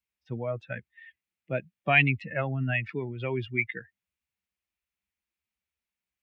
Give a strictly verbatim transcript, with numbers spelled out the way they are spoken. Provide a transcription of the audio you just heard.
the wild type. But binding to L one ninety-four was always weaker.